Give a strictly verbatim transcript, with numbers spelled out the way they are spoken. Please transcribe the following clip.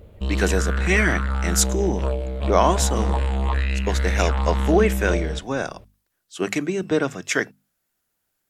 Because as a parent in school, you're also supposed to help avoid failure as well. So it can be a bit of a trick.